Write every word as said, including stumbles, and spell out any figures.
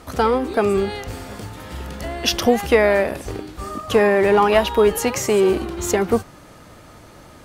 Pourtant, comme je trouve que, que le langage poétique, c'est un peu